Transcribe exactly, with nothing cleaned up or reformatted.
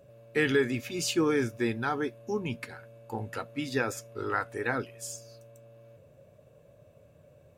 El edificio es de nave única, con capillas laterales.